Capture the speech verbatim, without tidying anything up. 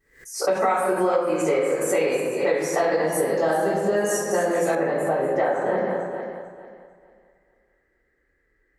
Across the globe these days, that say there's evidence that it does exist, then there's evidence that it doesn't.